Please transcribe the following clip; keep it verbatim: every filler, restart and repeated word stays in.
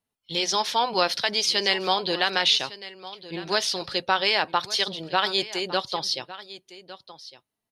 Les enfants boivent traditionnellement de l'amacha, une boisson préparée à partir d'une variété d'hortensia.